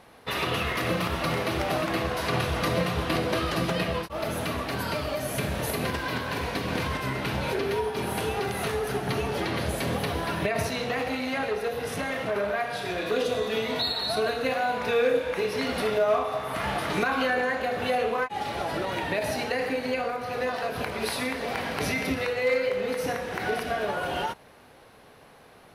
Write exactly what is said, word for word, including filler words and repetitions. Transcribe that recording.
Merci d'accueillir les officiels pour le match d'aujourd'hui sur le terrain deux des îles du Nord, Mariana Gabriel White. Merci d'accueillir l'entraîneur d'Afrique du Sud, Zitulele Luismano.